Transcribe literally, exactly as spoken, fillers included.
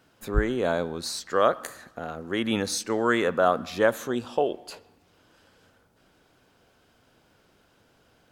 Three, I was struck uh, reading a story about Jeffrey Holt.